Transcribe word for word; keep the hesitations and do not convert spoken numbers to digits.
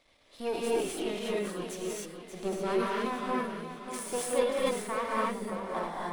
Here is the spiritual notice, the divine harmony, sacred and